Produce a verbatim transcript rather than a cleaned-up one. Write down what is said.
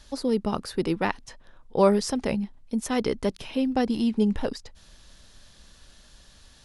Also a box with a rat, or something, inside it that came by the evening post.